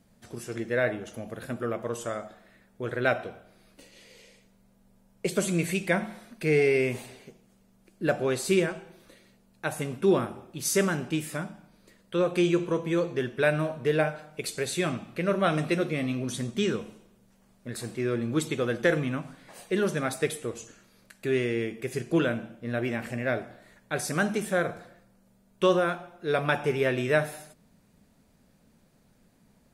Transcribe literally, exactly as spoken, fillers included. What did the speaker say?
discursos literarios, como por ejemplo la prosa o el relato. Esto significa que la poesía acentúa y semantiza todo aquello propio del plano de la expresión, que normalmente no tiene ningún sentido, en el sentido lingüístico del término, en los demás textos que, que circulan en la vida en general. Al semantizar toda la materialidad